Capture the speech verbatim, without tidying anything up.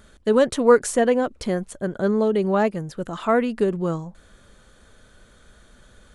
They went to work setting up tents and unloading wagons with a hearty good will.